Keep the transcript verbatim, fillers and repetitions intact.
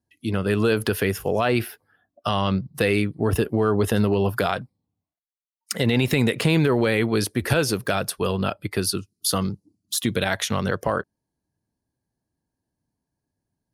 you know, they lived a faithful life. Um, they were, th- were within the will of God. And anything that came their way was because of God's will, not because of some stupid action on their part.